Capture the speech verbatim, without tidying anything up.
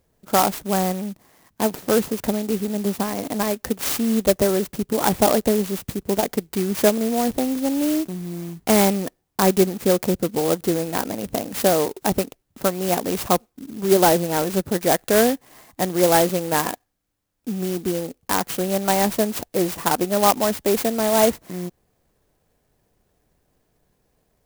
across when I first was coming to human design, and I could see that there was people, I felt like there was just people that could do so many more things than me, mm-hmm. and I didn't feel capable of doing that many things. So I think, for me at least, help realizing I was a projector and realizing that me being actually in my essence is having a lot more space in my life. Mm-hmm.